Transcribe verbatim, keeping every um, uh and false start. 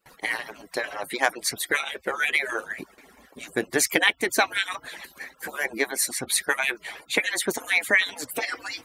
And uh, if you haven't subscribed already, or you've been disconnected somehow, go ahead and give us a subscribe. Share this with all your friends and family.